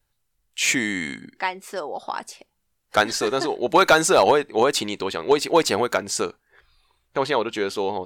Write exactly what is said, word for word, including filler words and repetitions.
去干涉我花钱，干涉，但是我不会干涉啊，我会我会请你多想，我以前我以前会干涉，但我现在我就觉得说，